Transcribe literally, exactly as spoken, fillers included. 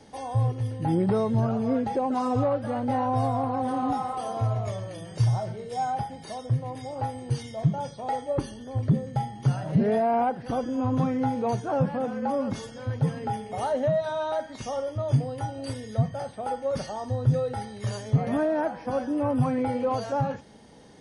নীলমণি তমাল জন হে এক স্বর্ণময়ী লতা সর্ব হে এক স্বর্ণময়ী লতা সর্বধাম জয়ী হে এক স্বর্ণময়ী লতা